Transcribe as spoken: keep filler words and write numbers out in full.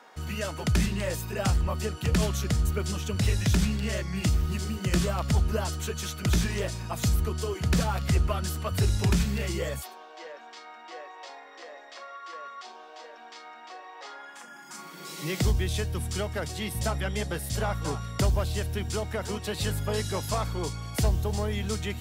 Wbijam w opinię, strach ma wielkie oczy, z pewnością kiedyś minie mi. Nie minie rap od lat, przecież tym żyję, a wszystko to i tak jebany spacer po linie jest. Nie gubię się tu w krokach, dziś stawiam je bez strachu. To właśnie w tych blokach uczę się swojego fachu. Są to moi ludzie